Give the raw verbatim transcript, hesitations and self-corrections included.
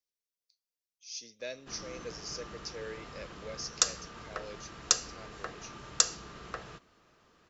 She then trained as a secretary at West Kent College, Tonbridge.